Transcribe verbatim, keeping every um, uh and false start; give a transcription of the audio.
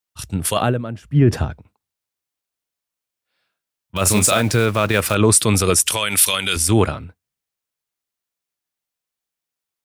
vor allem an Spieltagen. Was uns einte, war der Verlust unseres treuen Freundes Soran.